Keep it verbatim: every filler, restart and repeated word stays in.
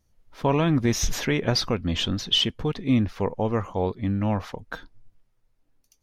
Following these three escort missions, she put in for overhaul in Norfolk.